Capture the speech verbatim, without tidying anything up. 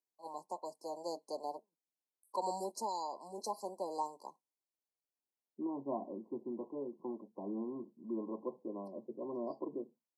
como esta cuestión de tener como mucha mucha gente blanca. No, o sea, yo siento que como que está bien, bien proporcionada de cierta manera, porque